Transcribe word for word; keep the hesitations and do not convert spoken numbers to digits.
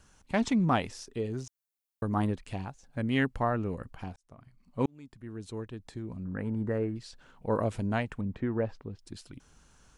Catching mice is, for minded cats, a mere parlour pastime, only to be resorted to on rainy days or of a night when too restless to sleep.